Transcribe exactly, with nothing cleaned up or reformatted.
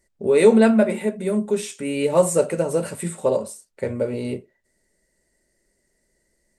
ويوم لما بيحب ينكش بيهزر كده هزار خفيف وخلاص، كان ما بي